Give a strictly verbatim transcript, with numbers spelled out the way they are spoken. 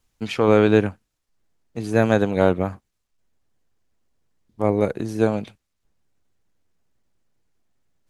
İzlemiş olabilirim. İzlemedim galiba. Vallahi izlemedim.